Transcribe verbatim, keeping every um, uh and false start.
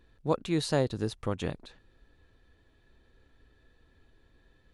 What do you say to this project?